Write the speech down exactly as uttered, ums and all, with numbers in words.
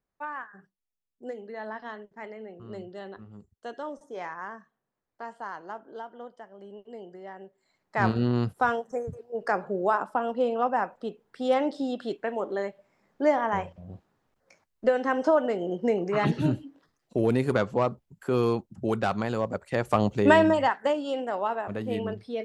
ว่าหนึ่งเดือนละกันภายในหนึ่งอืมหนึ่งเดือนอ่ะอืมจะต้องเสียประสาทรับรับรสจากลิ้นหนึ่งเดือนอืกับมฟังเพลงกับหูอ่ะฟังเพลงแล้วแบบผิดเพี้ยนคีย์ผิดไปหมดเลยเรื่องอะไรโอ้โหโดนทำโทษหนึ่งหนึ่งเดือน หูนี่คือแบบว่าคือหูดับไหมหรือว่าแบบแค่ฟังเพลงไม่ไม่ดับได้ยินแต่ว่าแบบเพลงพอได้ยินมันเพี้ยน